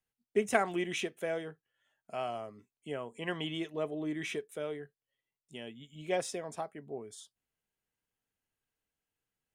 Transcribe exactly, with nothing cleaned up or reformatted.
big time leadership failure. Um, you know, intermediate level leadership failure. You know, you, you got to stay on top of your boys.